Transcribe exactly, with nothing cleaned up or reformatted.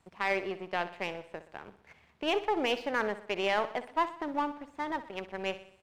entire EasyDog training system. The information on this video is less than one percent of the information